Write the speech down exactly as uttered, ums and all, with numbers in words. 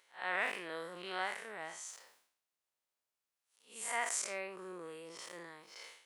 I don't know who you at rest. He sat staring moodily into the night.